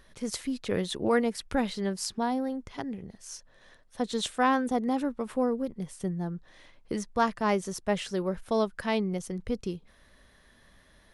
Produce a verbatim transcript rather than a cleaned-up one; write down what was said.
His features wore an expression of smiling tenderness, such as Franz had never before witnessed in them. His black eyes especially were full of kindness and pity.